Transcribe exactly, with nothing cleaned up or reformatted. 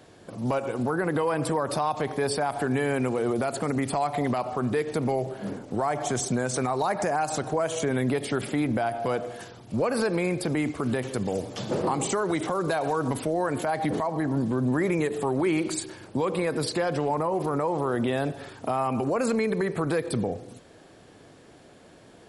But we're going to go into our topic this afternoon. That's going to be talking about predictable righteousness. And I'd like to ask the question and get your feedback, but what does it mean to be predictable? I'm sure we've heard that word before. In fact, you've probably been reading it for weeks, looking at the schedule and over and over again. Um, but what does it mean to be predictable?